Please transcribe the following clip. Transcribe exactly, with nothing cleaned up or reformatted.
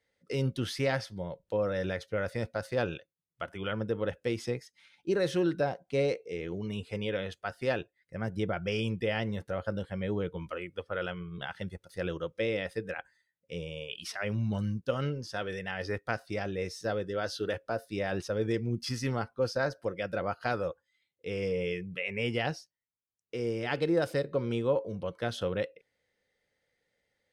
entusiasmo por la exploración espacial, particularmente por SpaceX, y resulta que eh, un ingeniero espacial, que además lleva veinte años trabajando en G M V con proyectos para la Agencia Espacial Europea, etcétera, eh, y sabe un montón, sabe de naves espaciales, sabe de basura espacial, sabe de muchísimas cosas porque ha trabajado eh, en ellas, eh, ha querido hacer conmigo un podcast sobre